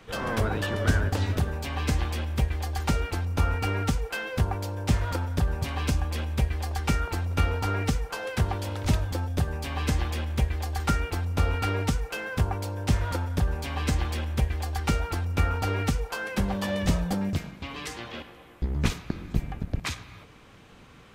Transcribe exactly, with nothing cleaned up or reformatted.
Oh, the humanity.